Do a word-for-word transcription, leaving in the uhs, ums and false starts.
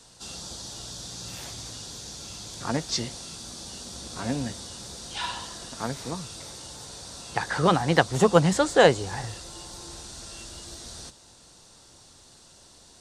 안 했지. 안 했네. 야, 안 했구나. 야, 그건 아니다. 무조건 했었어야지. 아유.